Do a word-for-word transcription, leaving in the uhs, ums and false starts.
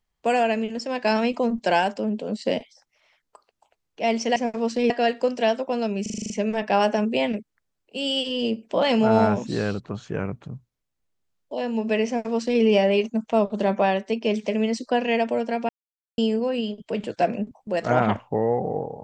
Por ahora a mí no se me acaba mi contrato, entonces a él se le hace posible acabar el contrato cuando a mí sí se me acaba también. Y Ah, podemos, cierto, cierto. podemos ver esa posibilidad de irnos para otra parte, que él termine su carrera por otra parte conmigo y pues yo también voy a trabajar. Ajo.